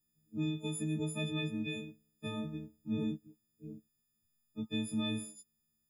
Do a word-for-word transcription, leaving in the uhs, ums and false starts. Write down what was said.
Eu posso me gostar de mais ninguém, sabe? Eu penso mais